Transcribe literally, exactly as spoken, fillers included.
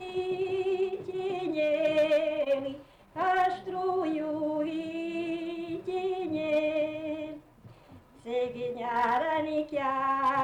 видели, каштрую видели, цегняра никя.